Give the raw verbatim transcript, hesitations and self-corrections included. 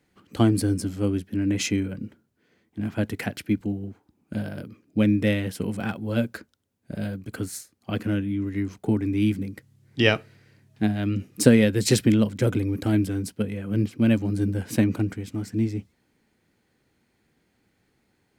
time zones have always been an issue, and you know I've had to catch people uh, when they're sort of at work uh, because I can only really record in the evening. Yeah. Um, so yeah, there's just been a lot of juggling with time zones, but yeah, when when everyone's in the same country, it's nice and easy.